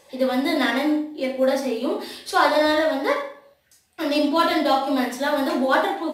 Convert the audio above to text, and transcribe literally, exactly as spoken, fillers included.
இது வந்து நனைய கூட செய்யும். ஸோ அதனால் வந்து அந்த இம்பார்ட்டன்ட் டாக்குமெண்ட்ஸ்லாம் வந்து வாட்டர் ப்ரூஃப்